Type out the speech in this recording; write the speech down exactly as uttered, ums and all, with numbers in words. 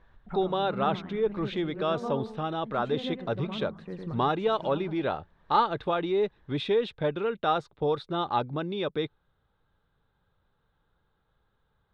કોમાં રાષ્ટ્રીય કૃષિ વિકાસ સંસ્થાના પ્રાદેશિક અધિક્ષક મારિયા ઓલિવિરા આ અઠવાડિયે વિશેષ ફેડરલ ટાસ્ક ફોર્સના આગમનની અપેક્ષા